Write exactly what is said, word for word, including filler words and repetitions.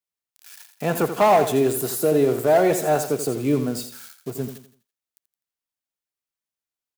Anthropology is the study of various aspects of humans within